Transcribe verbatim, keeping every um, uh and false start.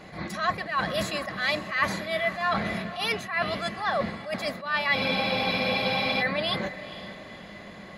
talk about issues I'm passionate about, and travel the globe, which is why I'm in Germany.